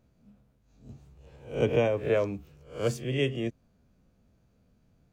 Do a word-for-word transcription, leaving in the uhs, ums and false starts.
Такая прям восьмилетняя